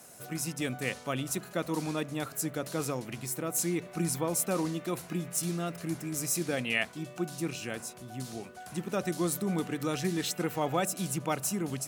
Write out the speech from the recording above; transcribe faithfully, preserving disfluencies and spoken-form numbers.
Президенты. Политик, которому на днях ЦИК отказал в регистрации, призвал сторонников прийти на открытые заседания и поддержать его. Депутаты Госдумы предложили штрафовать и депортировать